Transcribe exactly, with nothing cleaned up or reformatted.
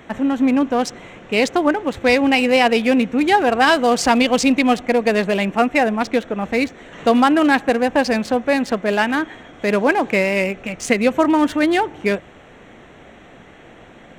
Hace unos minutos que esto, bueno, pues fue una idea de Jon y tuya, ¿verdad? Dos amigos íntimos, creo que desde la infancia, además que os conocéis, tomando unas cervezas en Sope, en Sopelana, pero bueno, que, que se dio forma a un sueño que